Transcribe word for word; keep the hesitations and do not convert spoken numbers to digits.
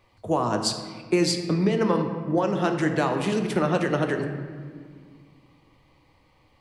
quads is a minimum one hundred dollars, usually between one hundred dollars and one hundred